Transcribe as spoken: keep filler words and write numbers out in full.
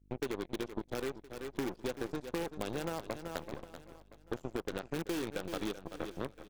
Yo que quiero escuchar es, tú, si haces esto, mañana vas a cambiar. Eso es lo que la gente le encantaría escuchar, ¿no?